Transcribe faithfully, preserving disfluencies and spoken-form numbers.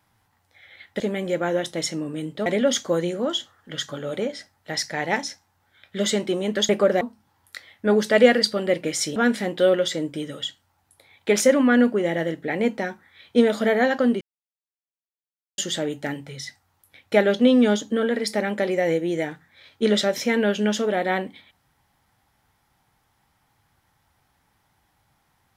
que me han llevado hasta ese momento. Haré los códigos, los colores, las caras, los sentimientos. Recordad, me gustaría responder que sí, avanza en todos los sentidos, que el ser humano cuidará del planeta y mejorará la condición de sus habitantes, que a los niños no les restarán calidad de vida y los ancianos no sobrarán